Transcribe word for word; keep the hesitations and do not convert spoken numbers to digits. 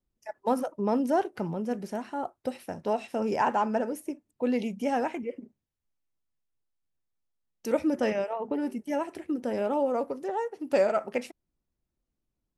كان مظ- منظر كان منظر بصراحة تحفة تحفة، وهي قاعدة عمالة بصي كل اللي يديها واحد يروح- تروح مطيراه، وكل ما تديها واحد تروح مطيراه وراه، كل ده مطيراه، ما كانش